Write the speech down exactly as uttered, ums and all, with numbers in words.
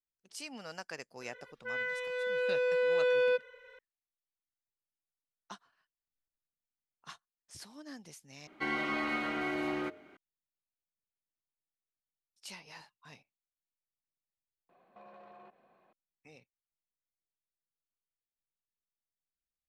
チームの中でこうやったこともあるんですか？チームの中うまく言えない。あ、あ、そうなんですね。じゃあ、や、はい。ええ。